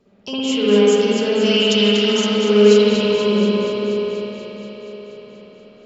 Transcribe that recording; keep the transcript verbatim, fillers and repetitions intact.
Insurance is a major consideration.